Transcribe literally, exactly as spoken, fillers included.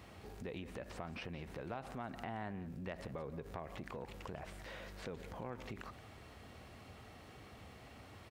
the if that function is the last one, and that's about the particle class. So particle